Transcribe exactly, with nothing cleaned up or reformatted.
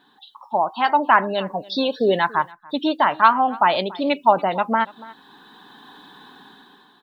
ขอแค่ต้องการเงินของพี่คืนนะคะที่พี่จ่ายค่าห้องไปอันนี้พี่ไม่พอใจมากๆ